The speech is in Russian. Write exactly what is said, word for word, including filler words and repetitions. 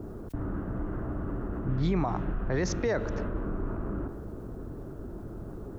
Дима, респект.